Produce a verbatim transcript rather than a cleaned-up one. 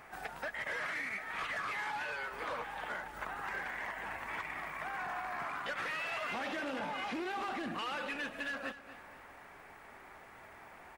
Hay canına, şuraya bakın! Ağacın üstüne sıç...